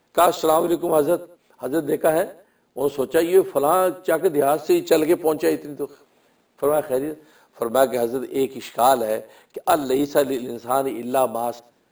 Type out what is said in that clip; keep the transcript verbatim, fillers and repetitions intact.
कहा अस्सलाम वालेकुम हजरत। हजरत देखा है, वो सोचा ये फलां चक देहात से ही चल के पहुंचा इतनी, तो फरमाया खैरियत? फरमाया कि हजरत एक इश्काल है कि अलैसा लिल इंसान इल्ला मा